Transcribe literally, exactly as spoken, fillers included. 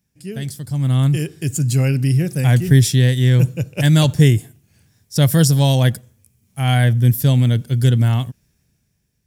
you. Thanks for coming on. It, it's a joy to be here. Thank I you. I appreciate you. M L P. So first of all, like I've been filming a, a good amount.